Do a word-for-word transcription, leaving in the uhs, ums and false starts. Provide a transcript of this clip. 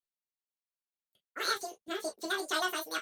Ama her film her fi filmler ve hikâyeler sayesinde